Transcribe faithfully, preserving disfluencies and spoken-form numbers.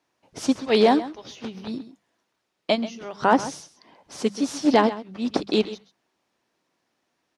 Citoyens, poursuivit Enjolras, c'est ici la République et